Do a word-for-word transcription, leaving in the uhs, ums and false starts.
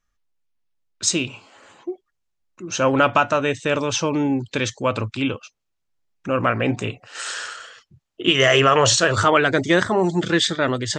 Sí, o sea, una pata de cerdo son tres cuatro kilos, normalmente. Y de ahí vamos, el jamón, la cantidad de jamón serrano que